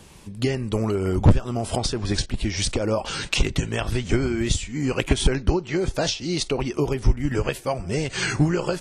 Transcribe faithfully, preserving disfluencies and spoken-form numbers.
Guen, dont le gouvernement français vous expliquait jusqu'alors qu'il était merveilleux et sûr et que seul d'autres dieux fascistes auraient voulu le réformer ou le